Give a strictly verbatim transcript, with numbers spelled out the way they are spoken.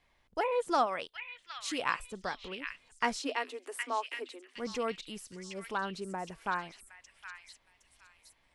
"Where is Laurie?" she asked abruptly, as she entered the small kitchen where George Eastman was lounging by the fire.